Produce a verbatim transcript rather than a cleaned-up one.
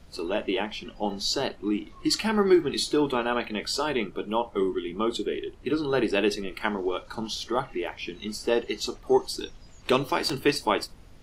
to let the action on set lead. His camera movement is still dynamic and exciting, but not overly motivated. He doesn't let his editing and camera work construct the action, instead it supports it. Gunfights and fistfights